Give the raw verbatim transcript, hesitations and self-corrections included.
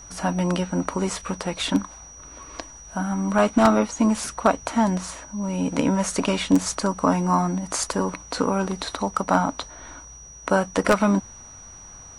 I've been given police protection. Um, right now everything is quite tense. We, the investigation is still going on. It's still too early to talk about. But the government